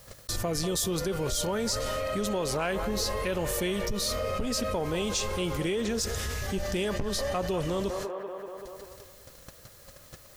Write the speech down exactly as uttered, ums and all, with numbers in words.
faziam suas devoções e os mosaicos eram feitos principalmente em igrejas e templos, adornando